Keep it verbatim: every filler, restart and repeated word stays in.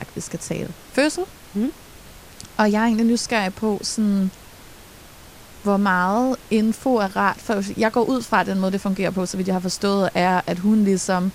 vi skal tale fødsel. Mm. Og jeg er egentlig nysgerrig på, sådan, hvor meget info er rart. For jeg går ud fra, at den måde, det fungerer på, så vidt jeg har forstået, er, at hun ligesom